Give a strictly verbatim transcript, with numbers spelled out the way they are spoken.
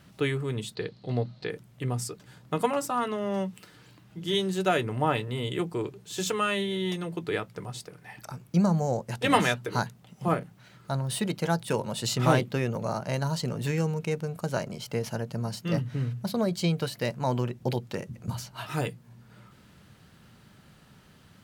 というふうにして思っています。中村さん、あの議員時代の前によく獅子舞のことやってましたよね。あ、今もやってます。今もやってる。はい、はい、あの首里寺町の獅子舞というのが、はい、那覇市の重要無形文化財に指定されてまして、うんうん、まあ、その一員として、まあ、踊り踊っています。はい、はい